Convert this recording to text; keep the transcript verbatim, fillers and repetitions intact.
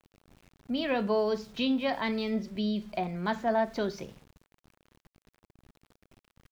Mee Rebus, ginger onions beef and masala thosai.